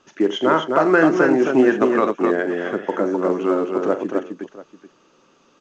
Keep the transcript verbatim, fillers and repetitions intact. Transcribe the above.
wspieczna. Pan Mencen już niejednokrotnie pokazywał, że potrafi być